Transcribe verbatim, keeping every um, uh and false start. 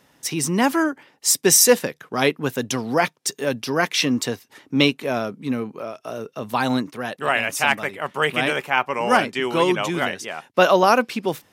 He's never specific, right, with a direct uh, direction to make, uh, you know, a, a violent threat. Right, attack somebody, the, or break right? into the Capitol right. and do, Go you know, do right, this. Yeah. But a lot of people